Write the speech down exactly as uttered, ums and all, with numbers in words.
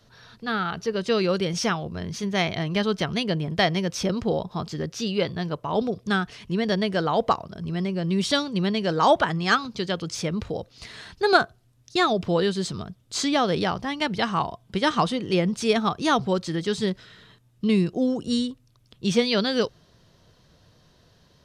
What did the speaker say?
那这个就有点像我们现在呃，应该说讲那个年代那个钱婆、哦、指的妓院那个保姆，那里面的那个老鸨呢，里面那个女生，里面那个老板娘就叫做钱婆。那么药婆又是什么？吃药的药，但应该比较好比较好去连接哈。药婆指的就是女巫医，以前有那个